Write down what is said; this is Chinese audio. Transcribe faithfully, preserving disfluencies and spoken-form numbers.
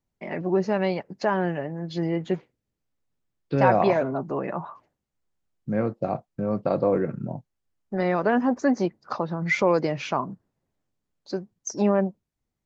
哎，如果下面站了人，直接就对啊，加扁了都要。没有砸没有砸到人吗？没有，但是他自己好像是受了点伤，就因为